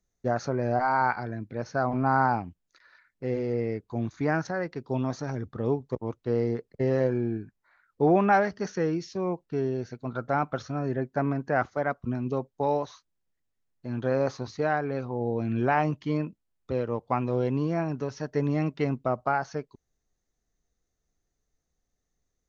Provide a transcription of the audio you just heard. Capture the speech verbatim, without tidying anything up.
Ya eso le da a la empresa una eh, confianza de que conoces el producto, porque el, hubo una vez que se hizo que se contrataban personas directamente de afuera poniendo posts en redes sociales o en LinkedIn, pero cuando venían entonces tenían que empaparse